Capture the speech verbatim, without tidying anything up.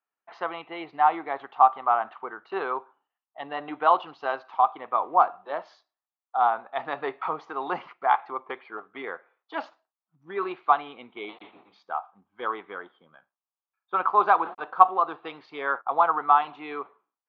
seven, eight days, now you guys are talking about it on Twitter too. And then New Belgium says, talking about what? This? Um, and then they posted a link back to a picture of beer. Just really funny, engaging stuff, and very, very human. So I'm going to close out with a couple other things here. I want to remind you